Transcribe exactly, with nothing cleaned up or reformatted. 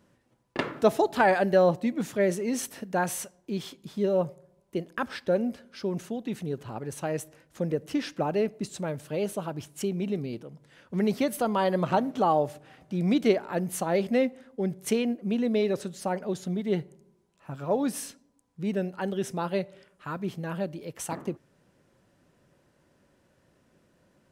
Der Vorteil an der Dübelfräse ist, dass ich hier den Abstand schon vordefiniert habe. Das heißt, von der Tischplatte bis zu meinem Fräser habe ich zehn Millimeter. Und wenn ich jetzt an meinem Handlauf die Mitte anzeichne und zehn Millimeter sozusagen aus der Mitte heraus wieder ein anderes mache, habe ich nachher die exakte